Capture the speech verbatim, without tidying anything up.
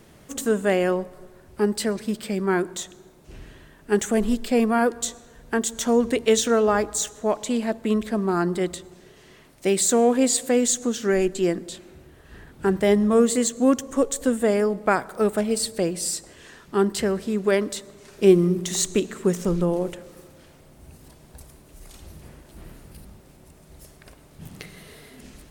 the veil until he came out. And when he came out and told the Israelites what he had been commanded, they saw his face was radiant. And then Moses would put the veil back over his face until he went in to speak with the Lord.